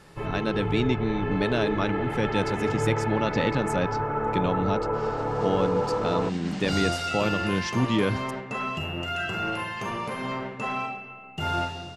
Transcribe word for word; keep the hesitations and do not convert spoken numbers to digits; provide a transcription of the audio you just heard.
Einer der wenigen Männer in meinem Umfeld, der tatsächlich sechs Monate Elternzeit genommen hat und ähm, der mir jetzt vorher noch eine Studie